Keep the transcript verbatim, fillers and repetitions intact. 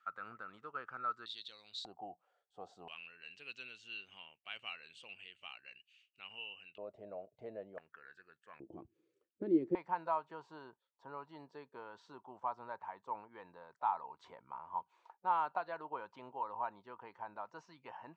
啊等等，你都可以看到这些交通事故所死亡的人，这个真的是齁白发人送黑发人，然后很多天龙天人永隔的这个状况。那你也可以看到，就是陈柔縉这个事故发生在台中院的大楼前嘛，哈。那大家如果有经过的话，你就可以看到，这是一个很